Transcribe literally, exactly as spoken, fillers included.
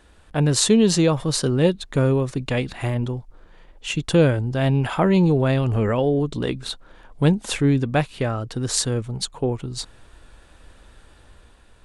and as soon as the officer let go of the gate handle, she turned and, hurrying away on her old legs, went through the backyard to the servants' quarters.